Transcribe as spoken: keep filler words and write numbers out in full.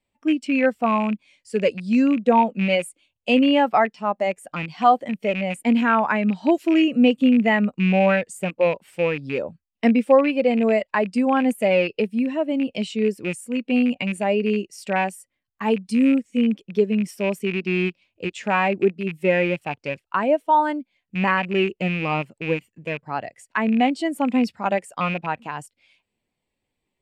to your phone so that you don't miss any of our topics on health and fitness and how I'm hopefully making them more simple for you. And before we get into it, I do want to say if you have any issues with sleeping, anxiety, stress, I do think giving Soul C B D a try would be very effective. I have fallen madly in love with their products. I mention sometimes products on the podcast.